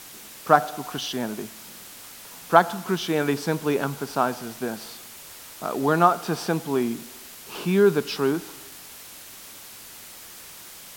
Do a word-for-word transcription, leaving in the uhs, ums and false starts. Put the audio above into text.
Practical Christianity. Practical Christianity simply emphasizes this. Uh, we're not to simply hear the truth,